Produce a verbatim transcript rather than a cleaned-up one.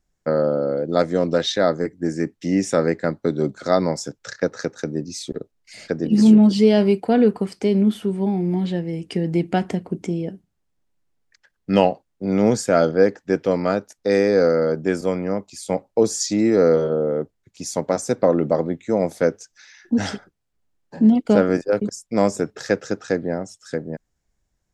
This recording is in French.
Euh, la viande hachée avec des épices, avec un peu de gras, non, c'est très, très, très délicieux. Très Et vous délicieux. mangez avec quoi le kofta? Nous, souvent, on mange avec euh, des pâtes à côté. euh. Non, nous, c'est avec des tomates et euh, des oignons qui sont aussi, euh, qui sont passés par le barbecue, en fait. Ok, Ça d'accord. veut dire que, c- non, c'est très, très, très bien, c'est très bien.